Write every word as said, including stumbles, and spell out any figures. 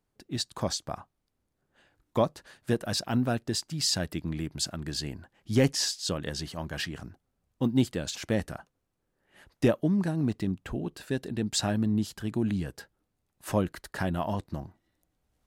ist kostbar. Gott wird als Anwalt des diesseitigen Lebens angesehen. Jetzt soll er sich engagieren und nicht erst später. Der Umgang mit dem Tod wird in den Psalmen nicht reguliert, folgt keiner Ordnung.